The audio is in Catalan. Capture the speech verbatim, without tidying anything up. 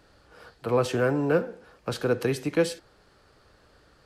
relacionant-ne les característiques